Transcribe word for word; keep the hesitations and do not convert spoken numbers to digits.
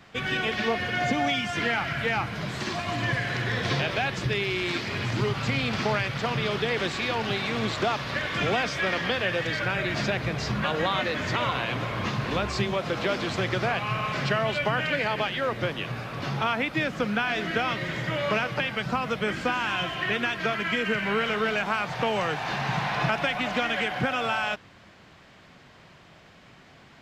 Making it look too easy. Yeah, yeah. And that's the routine for Antonio Davis. He only used up less than a minute of his ninety seconds allotted time. Let's see what the judges think of that. Charles Barkley, how about your opinion? Uh, he did some nice dunks, but I think because of his size, they're not going to give him really, really high scores. I think he's going to get penalized.